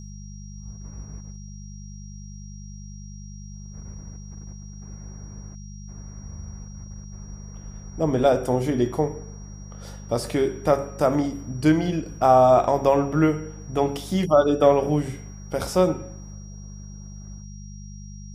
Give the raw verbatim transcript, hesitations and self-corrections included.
Non, mais là, ton jeu, il est con. Parce que t'as, t'as mis deux mille à, en- dans le bleu. Donc, qui va aller dans le rouge? Personne.